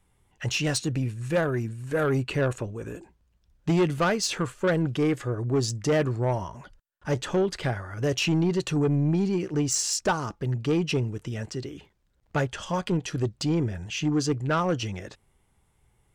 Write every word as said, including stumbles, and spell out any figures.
and she has to be very, very careful with it. The advice her friend gave her was dead wrong. I told Kara that she needed to immediately stop engaging with the entity. By talking to the demon, she was acknowledging it.